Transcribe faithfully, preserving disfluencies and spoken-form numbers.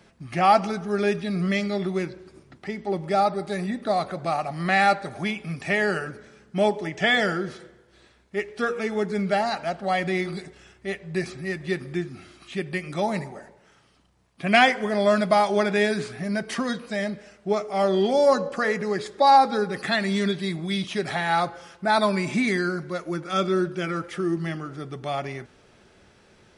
godly religion mingled with the people of God within. You talk about a mass of wheat and tares, mostly tares. It certainly was in that. That's why they it, it just did, shit didn't go anywhere. Tonight we're going to learn about what it is and the truth then, what our Lord prayed to his Father, the kind of unity we should have, not only here, but with others that are true members of the body of